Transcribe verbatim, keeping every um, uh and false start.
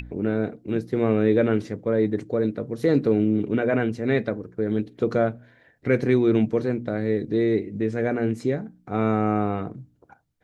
una, un estimado de ganancia por ahí del cuarenta por ciento, un- una ganancia neta, porque obviamente toca retribuir un porcentaje de, de esa ganancia a,